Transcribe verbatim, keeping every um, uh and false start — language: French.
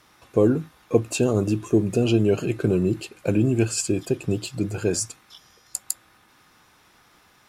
Paul obtient un diplôme d'ingénieur économique à l'université technique de Dresde.